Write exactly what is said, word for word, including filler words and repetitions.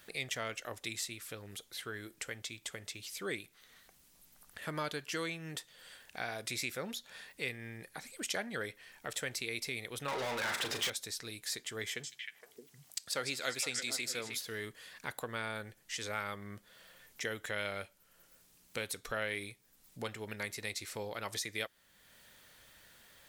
in charge of D C Films through twenty twenty-three. Hamada joined uh, D C Films in, I think it was January of twenty eighteen. It was not long after the Justice League situation. So he's overseen D C Films through Aquaman, Shazam, Joker, Birds of Prey, Wonder Woman nineteen eighty-four, and obviously the